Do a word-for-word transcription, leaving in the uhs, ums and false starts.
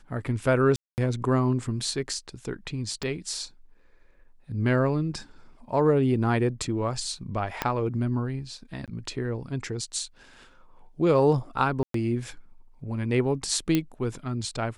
Our Confederacy has grown from six to thirteen states, and Maryland, already united to us by hallowed memories and material interests, will, I believe, when enabled to speak with unstifled